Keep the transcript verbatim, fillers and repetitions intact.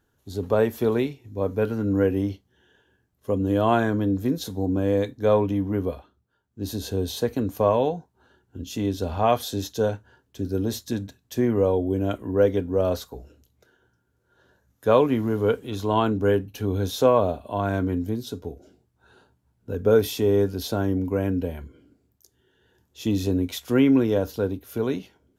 is a Bay filly by Better Than Ready from the I Am Invincible mare Goldie River. This is her second foal, and she is a half-sister to the listed two-year-old winner Ragged Rascal. Goldie River is line-bred to her sire, I Am Invincible. They both share the same grandam. She's an extremely athletic filly